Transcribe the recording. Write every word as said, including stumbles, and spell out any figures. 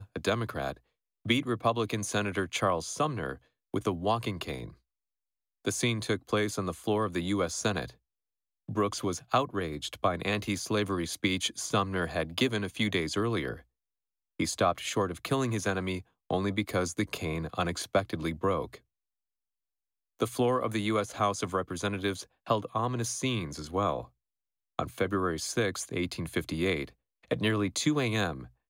a Democrat, beat Republican Senator Charles Sumner with a walking cane. The scene took place on the floor of the U S Senate. Brooks was outraged by an anti-slavery speech Sumner had given a few days earlier. He stopped short of killing his enemy only because the cane unexpectedly broke. The floor of the U S House of Representatives held ominous scenes as well. On February sixth, eighteen fifty-eight, at nearly two a m,